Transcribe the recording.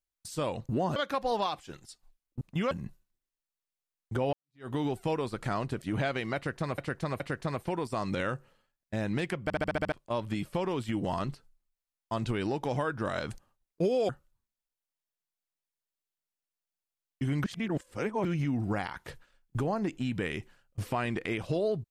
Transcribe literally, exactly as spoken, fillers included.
So, one, you have a couple of options. You have, go to your Google Photos account if you have a metric ton of metric ton of metric ton of photos on there, and make a backup of the photos you want onto a local hard drive, or you can you rack. Go on to eBay, find a whole